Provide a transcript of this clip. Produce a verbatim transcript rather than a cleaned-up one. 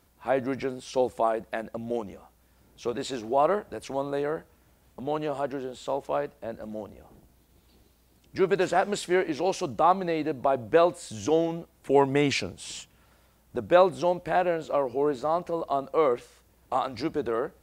hydrogen sulfide, and ammonia. So this is water, that's one layer, ammonia, hydrogen sulfide, and ammonia. Jupiter's atmosphere is also dominated by belt zone formations. The belt zone patterns are horizontal on Earth, on Jupiter,